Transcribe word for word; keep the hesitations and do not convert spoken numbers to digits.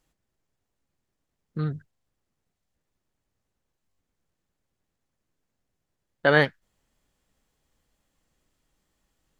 امم. تمام.